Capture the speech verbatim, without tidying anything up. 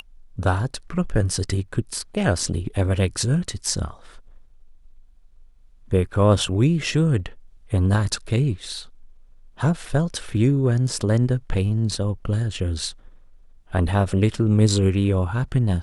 that propensity could scarcely ever exert itself, because we should, in that case, have felt few and slender pains or pleasures, and have little misery or happiness.